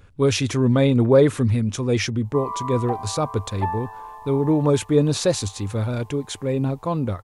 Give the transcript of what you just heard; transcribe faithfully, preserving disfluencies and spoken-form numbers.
Were she to remain away from him till they should be brought together at the supper table, there would almost be a necessity for her to explain her conduct.